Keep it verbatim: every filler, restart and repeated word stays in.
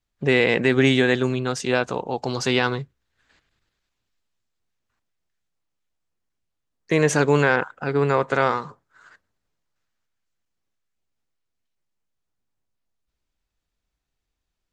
de, de brillo, de luminosidad o, o como se llame. ¿Tienes alguna, alguna otra?